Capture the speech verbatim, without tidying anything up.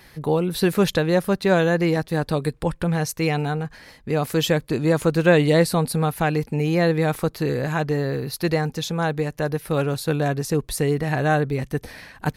golv. Så det första vi har fått göra det är att vi har tagit bort de här stenarna. Vi har försökt, vi har fått röja i sånt som har fallit ner. Vi har fått, hade studenter som arbetade för oss och lärde sig upp sig i det här arbetet. Att